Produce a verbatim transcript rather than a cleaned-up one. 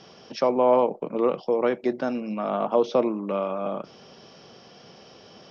ان شاء الله قريب جدا آه، هوصل آه،